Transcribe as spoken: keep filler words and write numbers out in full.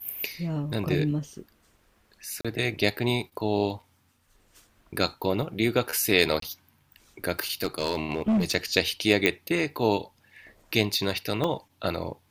いや、わなんで、かります。それで逆にこう、学校の留学生のひ学費とかをもううん。めちゃくちゃ引き上げて、こう、現地の人の、あの、